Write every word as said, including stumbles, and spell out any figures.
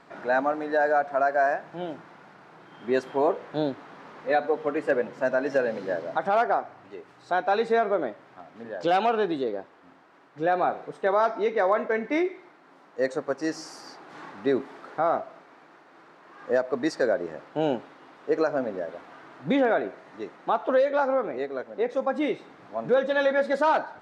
Glamour मिल जाएगा अठारह का है, बी एस फोर, ये आपको फोर्टी सेवन सैंतालीस हज़ार मिल जाएगा। अठारह का जी सैंतालीस हज़ार रुपये में हाँ मिल जाएगा। ग्लैमर दे दीजिएगा, ग्लैमर। उसके बाद ये क्या वन ट्वेंटी एक सौ पच्चीस ड्यूक, हाँ ये आपको बीस का गाड़ी है, एक लाख में मिल जाएगा। बीस का गाड़ी जी मात्र एक लाख रुपये में, एक लाख में एक सौ पच्चीस डुअल चैनल एबीएस के साथ।